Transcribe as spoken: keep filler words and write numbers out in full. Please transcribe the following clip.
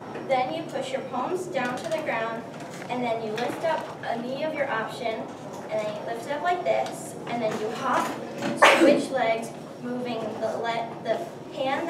Then you push your palms down to the ground, and then you lift up a knee of your option, and then you lift it up like this, and then you hop, switch legs, moving the, le the hand